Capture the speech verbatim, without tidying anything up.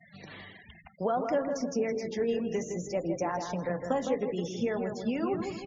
Welcome to Dare to Dream. This is Debbie Dashinger. Pleasure to be here with you.